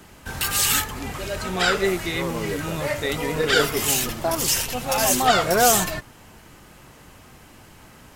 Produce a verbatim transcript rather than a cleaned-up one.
La última vez dije que es un, un norteño.